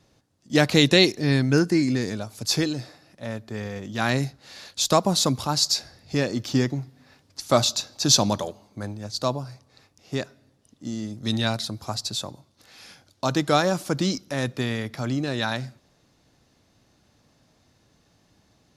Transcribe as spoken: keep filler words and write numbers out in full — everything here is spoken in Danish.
Jeg kan i dag øh, meddele eller fortælle, at øh, jeg stopper som præst her i kirken først til sommer dog. Men jeg stopper her i Vineyard som præst til sommer. Og det gør jeg, fordi at øh, Karoline og jeg